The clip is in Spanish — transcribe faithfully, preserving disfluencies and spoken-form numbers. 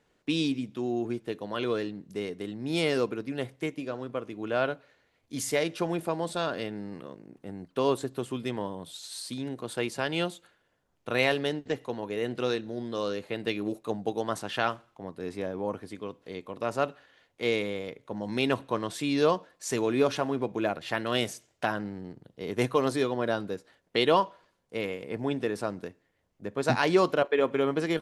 espíritus, ¿viste? Como algo del, de- del miedo, pero tiene una estética muy particular y se ha hecho muy famosa en, en todos estos últimos cinco o seis años. Realmente es como que dentro del mundo de gente que busca un poco más allá, como te decía de Borges y Cor- eh, Cortázar, eh, como menos conocido, se volvió ya muy popular. Ya no es tan eh, desconocido como era antes, pero eh, es muy interesante. Después hay otra, pero, pero me parece que